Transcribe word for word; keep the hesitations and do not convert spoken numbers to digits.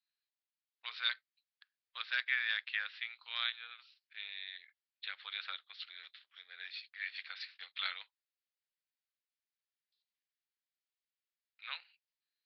O sea, o sea que de aquí a cinco años eh, ya podrías haber construido tu primera edifi- edificación, claro, ¿no?